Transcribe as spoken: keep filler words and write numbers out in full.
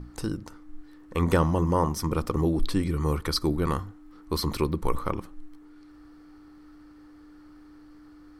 tid. En gammal man som berättade om otyg i de mörka skogarna och som trodde på det själv.